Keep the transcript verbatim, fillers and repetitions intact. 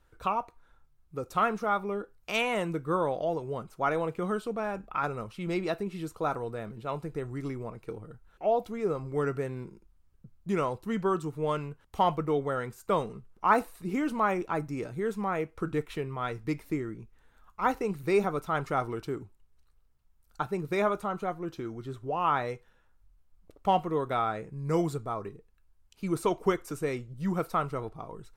The cop, the time traveler, and the girl all at once. Why they want to kill her so bad? I don't know. She maybe, I think she's just collateral damage. I don't think they really want to kill her. All three of them would have been, you know, three birds with one pompadour wearing stone. I th- here's my idea. Here's my prediction, my big theory. I think they have a time traveler too. I think they have a time traveler too, which is why Pompadour guy knows about it. He was so quick to say, you have time travel powers.